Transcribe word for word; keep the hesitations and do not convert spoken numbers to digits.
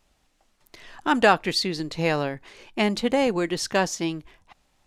I'm Doctor Susan Taylor, and today we're discussing